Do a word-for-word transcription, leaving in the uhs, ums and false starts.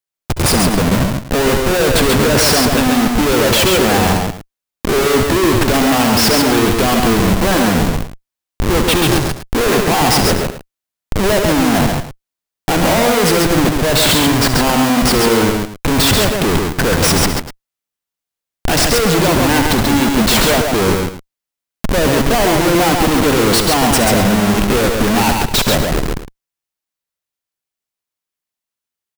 something, or prepared to address something and feel that should have, or approved on my assembly of doctrine and plan, which is really possible. Let me know. I'm always open to questions, comments, or constructive criticism. I suppose you don't have to be constructive, but you're probably not going to get a response out of me if you're not constructive.